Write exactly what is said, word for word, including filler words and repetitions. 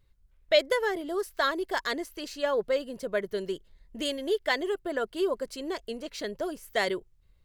పెద్దవారిలో స్థానిక అనస్థీషియా ఉపయోగించబడుతుంది, దీనిని కనురెప్పలోకి ఒక చిన్న ఇంజెక్షన్తో ఇస్తారు.